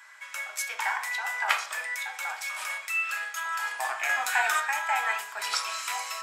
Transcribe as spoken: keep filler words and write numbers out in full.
落ちてた。ちょっと落ちてる。ちょっと落ちてる。これも早く買いたいな、引っ越しして。